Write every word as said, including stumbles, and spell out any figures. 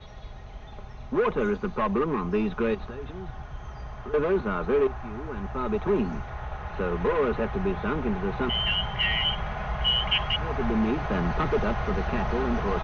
Water is the problem on these great stations. Rivers are very few and far between, so bores have to be sunk into the sun, water beneath and pump it up for the cattle and horses.